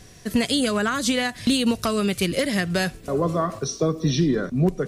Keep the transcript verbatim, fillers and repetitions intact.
الاستثنائية والعاجلة لمقاومة الإرهاب. وضع استراتيجية متكاملة